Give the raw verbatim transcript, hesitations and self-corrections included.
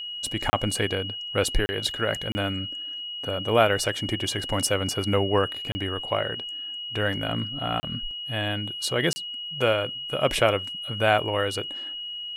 be compensated rest periods, correct? And then the the latter, section two twenty-six point seven, says no work can be required during them. Um, and so I guess the the upshot of, of that, Laura, is that